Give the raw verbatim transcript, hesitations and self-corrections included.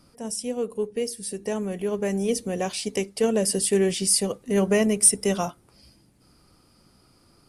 On peut ainsi regrouper sous ce terme l'urbanisme, l'architecture, la sociologie urbaine, et cetera.